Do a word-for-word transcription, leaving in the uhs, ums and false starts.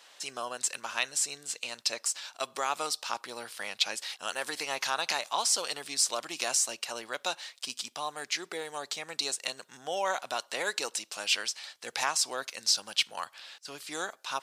See moments and behind-the-scenes antics of Bravo's popular franchise. And on Everything Iconic, I also interview celebrity guests like Kelly Ripa, Keke Palmer, Drew Barrymore, Cameron Diaz, and more about their guilty pleasures, their past work, and so much more. So if you're a pop